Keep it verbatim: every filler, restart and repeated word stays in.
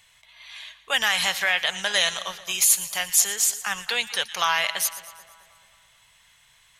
When I have read a million of these sentences, I'm going to apply as